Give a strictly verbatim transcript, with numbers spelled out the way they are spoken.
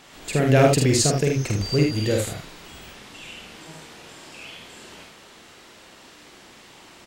turned out to be something completely different.